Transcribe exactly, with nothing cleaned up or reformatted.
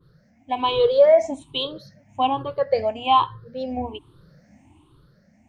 La mayoría de sus films fueron de categoría B-movie.